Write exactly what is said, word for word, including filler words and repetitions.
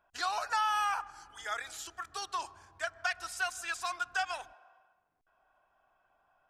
Yona! We are in Super Tutu! Get back to Celsius on the devil!